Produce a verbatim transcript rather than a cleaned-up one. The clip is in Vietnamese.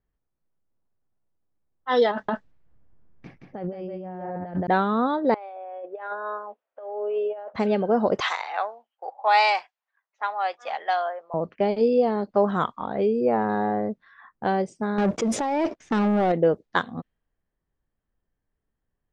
Sao vậy? Tại vì à, đợt đó là do tôi à, tham gia một cái hội thảo của khoa, xong rồi trả lời một cái à, câu hỏi à, à, sao chính xác, xong rồi được tặng